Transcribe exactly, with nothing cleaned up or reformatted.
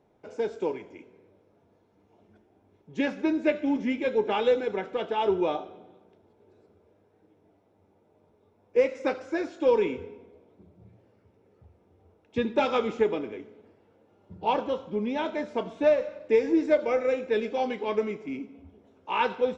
Success story थी। जिस दिन से टू जी के घोटाले में भ्रष्टाचार हुआ, एक सक्सेस स्टोरी चिंता का विषय बन गई। और जो दुनिया के सबसे तेजी से बढ़ रही टेलीकॉम इकोनॉमी थी, आज कोई